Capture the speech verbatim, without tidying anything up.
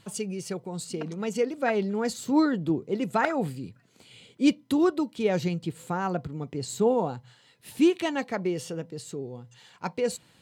seguir seu conselho, mas ele vai, ele não é surdo, ele vai ouvir. E tudo que a gente fala para uma pessoa fica na cabeça da pessoa. A pessoa